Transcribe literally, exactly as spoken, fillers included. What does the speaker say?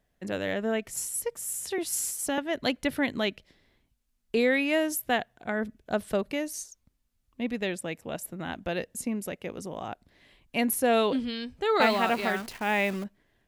are there? Are there like six or seven like different like areas that are of focus? Maybe there's like less than that, but it seems like it was a lot. And so mm-hmm. there were I a lot, had a yeah. hard time